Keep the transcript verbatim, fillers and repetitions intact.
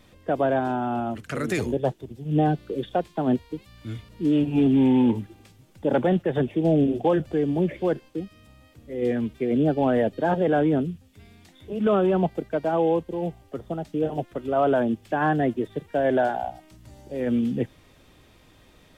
para vender las turbinas, exactamente, mm. y de repente sentimos un golpe muy fuerte eh, que venía como de atrás del avión. Sí lo habíamos percatado otros personas que íbamos por el lado de la ventana y que cerca de la eh,